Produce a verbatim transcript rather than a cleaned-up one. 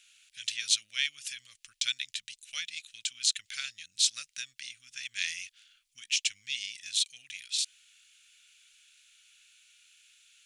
and he has a way with him of pretending to be quite equal to his companions, let them be who they may, which to me is odious.